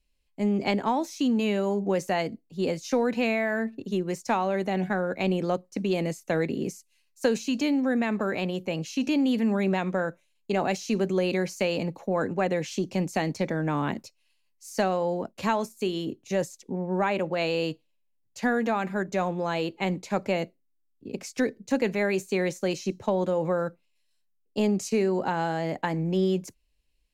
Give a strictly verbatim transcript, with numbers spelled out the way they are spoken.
And and all she knew was that he had short hair, he was taller than her, and he looked to be in his thirties. So she didn't remember anything. She didn't even remember, you know, as she would later say in court, whether she consented or not. So Kelsey just right away turned on her dome light and took it extre- took it very seriously. She pulled over into uh, a needs